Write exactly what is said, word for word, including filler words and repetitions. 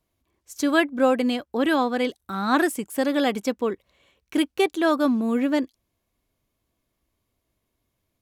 Stuart ബ്രോഡിനെ ഒരു ഓവറിൽ ആറ് സിക്സറുകൾ അടിച്ചപ്പോൾ ക്രിക്കറ്റ് ലോകം മുഴുവൻ